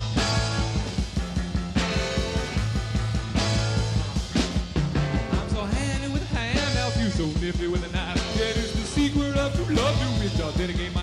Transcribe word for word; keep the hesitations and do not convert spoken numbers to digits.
I'm so handy with a hand, now you so nifty with a knife. That is the secret of true love to which I'll dedicate my